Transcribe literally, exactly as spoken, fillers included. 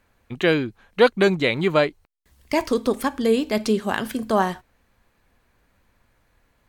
Trừ, rất đơn giản như vậy. Các thủ tục pháp lý đã trì hoãn phiên tòa.